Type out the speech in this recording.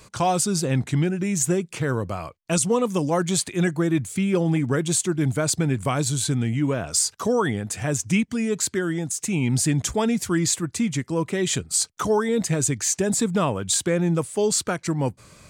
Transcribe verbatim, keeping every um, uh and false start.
causes, and communities they care about. As one of the largest integrated fee-only registered investment advisors in the U S, Corient has deeply experienced teams in twenty-three strategic locations. Corient has extensive knowledge spanning the full spectrum of